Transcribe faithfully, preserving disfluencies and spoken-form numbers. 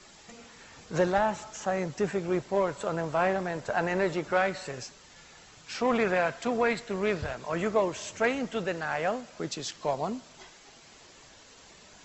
The last scientific reports on environment and energy crisis, truly there are two ways to read them. Or you go straight into denial, which is common,